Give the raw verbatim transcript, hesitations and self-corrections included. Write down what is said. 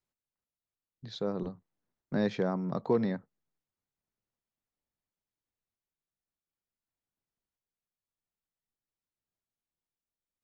دي سهلة. ماشي يا عم، أكونيا.